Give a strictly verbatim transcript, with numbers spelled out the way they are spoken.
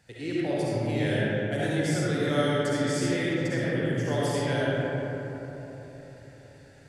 the earpods in here, and then you simply go to your setting, tap on your control center,